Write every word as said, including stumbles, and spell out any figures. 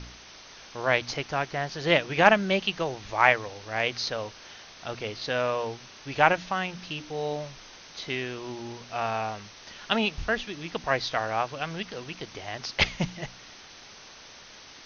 Right, TikTok dances. Yeah, we gotta make it go viral, right? So, okay, so we gotta find people to. Um, I mean, first we, we could probably start off. I mean, we could we could dance.